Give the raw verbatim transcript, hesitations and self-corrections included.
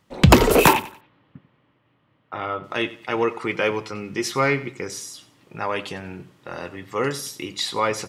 Uh, I, I work with I button this way because now I can uh, reverse each slice